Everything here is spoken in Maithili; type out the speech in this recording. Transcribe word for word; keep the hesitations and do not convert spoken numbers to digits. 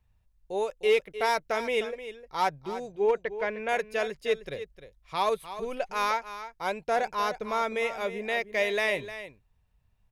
ओ एकटा तमिल आ दू गोट कन्नड़ चलचित्र, हाउसफुल आ अंतरात्मामे अभिनय कयलनि।